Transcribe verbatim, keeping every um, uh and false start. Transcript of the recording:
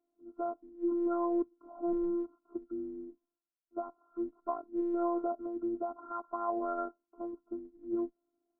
that you know tends to be that sweet spot, you know that maybe that half hour tends to you